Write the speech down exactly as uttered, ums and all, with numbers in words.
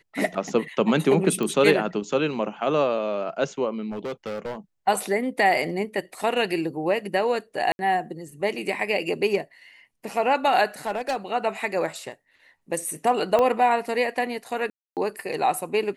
اصل طب ما انت ممكن مش توصلي مشكله. هتوصلي لمرحلة اسوأ من موضوع الطيران. اصل انت ان انت تخرج اللي جواك دوت، انا بالنسبه لي دي حاجه ايجابيه. تخرجها تخرجها بغضب حاجه وحشه، بس طل... دور بقى على طريقه تانية تخرج جواك العصبيه اللي